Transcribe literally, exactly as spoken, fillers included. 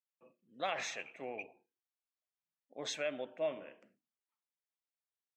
naše tu u svemu tome.